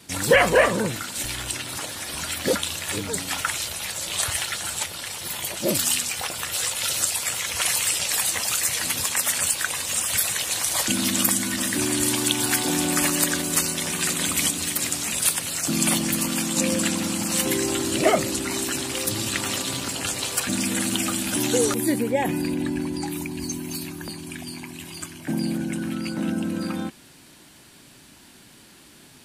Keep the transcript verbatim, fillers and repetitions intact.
自己练。